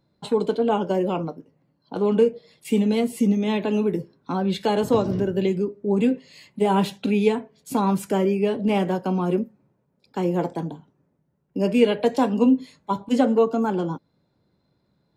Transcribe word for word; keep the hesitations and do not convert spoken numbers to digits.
കാശ് കൊടുത്തിട്ടല്ല ആൾക്കാർ കാണുന്നത്. അതുകൊണ്ട് സിനിമയെ സിനിമയായിട്ട് അങ്ങ് വിട്. ആവിഷ്കാര സ്വാതന്ത്ര്യത്തിലേക്ക് ഒരു രാഷ്ട്രീയ സാംസ്കാരിക നേതാക്കന്മാരും കൈ കടത്തണ്ട. നിങ്ങൾക്ക് ഇരട്ട ചങ്കും പത്ത് ചങ്കും ഒക്കെ നല്ലതാണ്.